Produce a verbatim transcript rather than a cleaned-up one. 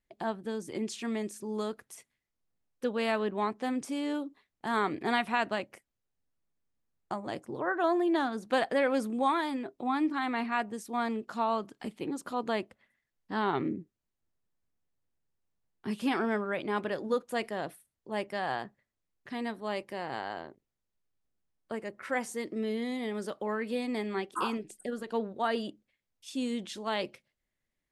of those instruments looked the way I would want them to. Um, and I've had like, a, like Lord only knows, but there was one, one time I had this one called, I think it was called like, um, I can't remember right now, but it looked like a, like a kind of like a, like a crescent moon, and it was an organ, and like in, it was like a white, huge, like